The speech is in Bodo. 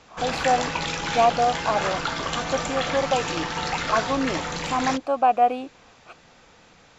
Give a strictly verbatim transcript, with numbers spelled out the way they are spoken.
कायसर, यादव आरो काकतीयफोर बायदि आगुनि सामन्तबादारि